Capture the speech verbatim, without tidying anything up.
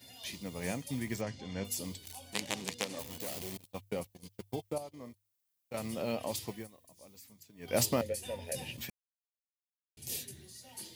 verschiedene Varianten, wie gesagt, im Netz und man kann sich dann auch mit der Arduino-Software auf diesen Chip hochladen und dann äh, ausprobieren, ob alles funktioniert. Erstmal am besten am heimischen